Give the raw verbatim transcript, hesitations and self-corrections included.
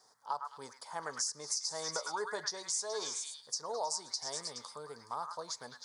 Up with Cameron Smith's team, Ripper G C. It's an all-Aussie team, including Mark Leishman,